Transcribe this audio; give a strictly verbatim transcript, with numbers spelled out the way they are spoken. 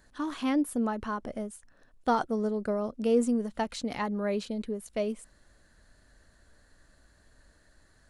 "How handsome my papa is," thought the little girl, gazing with affectionate admiration into his face.